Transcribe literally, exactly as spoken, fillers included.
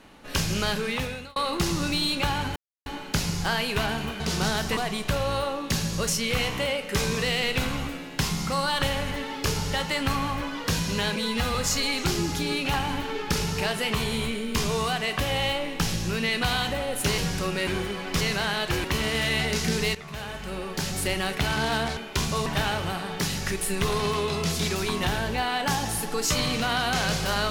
真冬の海が愛は待てわりと教えてくれる。壊れたての波のしぶきが風に追われて胸までせき止める。で待ってくれるかと背中をたわ靴を拾いながら少し待った。